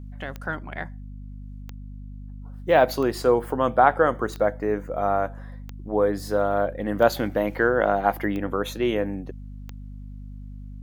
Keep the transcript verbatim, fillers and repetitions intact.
of current wear? Yeah, absolutely. So from a background perspective, uh, was uh, an investment banker uh, after university, and